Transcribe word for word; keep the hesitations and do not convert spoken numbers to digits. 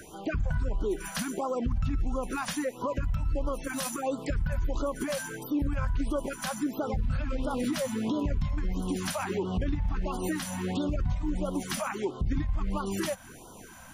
T'as pas trompé, même pas un qui pour remplacer. On a tout moment faire la barricade, il faut camper. Si nous acquisons pas ta vie, ça va très bien taper. Il y en a qui mettent tout du faillot, mais il n'est pas passé. Il y en a qui ouvrent du faillot, il n'est pas passé.